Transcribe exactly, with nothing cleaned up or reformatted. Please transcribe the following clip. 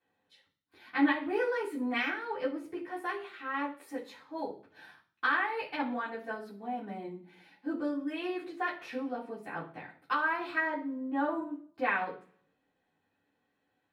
And I realize now it was because I had such hope. I am one of those women who believed that true love was out there. I had no doubt